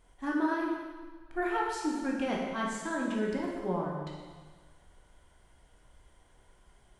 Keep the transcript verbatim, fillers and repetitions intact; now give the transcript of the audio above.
Am I? Perhaps you forget I signed your death warrant.